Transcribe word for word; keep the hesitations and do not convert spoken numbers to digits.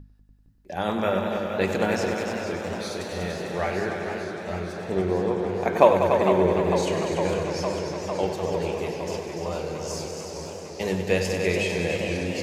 I'm uh, Nathan Isaac, and writer on Penny Royal. I call it the Penny Royal history because ultimately it was an investigation that used